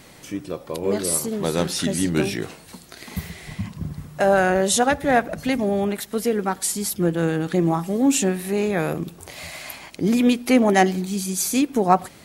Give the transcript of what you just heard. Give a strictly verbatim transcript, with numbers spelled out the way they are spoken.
Ensuite, la parole Merci, à Madame Sylvie Mesure. Euh, J'aurais pu appeler mon exposé le marxisme de Raymond Aron. Je vais euh, limiter mon analyse ici pour après.